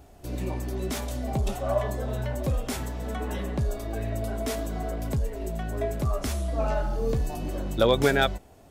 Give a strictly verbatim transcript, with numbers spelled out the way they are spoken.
लगभग मैंने आप